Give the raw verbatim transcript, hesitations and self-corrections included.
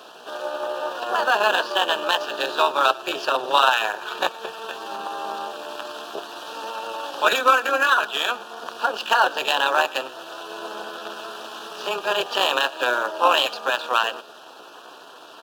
Never heard of sending messages over a piece of wire. What are you going to do now, Jim? Punch cards again, I reckon. Seemed pretty tame after Pony Express riding.